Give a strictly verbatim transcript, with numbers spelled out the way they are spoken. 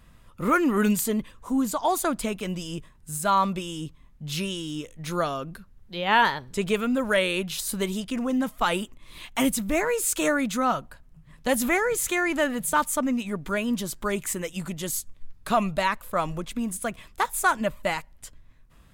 Rune Runesen, who has also taken the zombie G drug. Yeah. To give him the rage so that he can win the fight. And it's a very scary drug. That's very scary that it's not something that your brain just breaks and that you could just come back from, which means it's like, that's not an effect.